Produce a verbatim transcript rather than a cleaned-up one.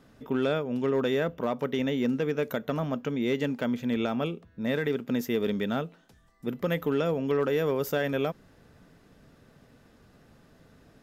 உங்களுடைய ப்ராப்பர்ட்டியினை எந்தவித கட்டணம் மற்றும் ஏஜென்ட் கமிஷன் இல்லாமல் நேரடி விற்பனை செய்ய விரும்பினால் விற்பனைக்குள்ள உங்களுடைய விவசாய நிலம்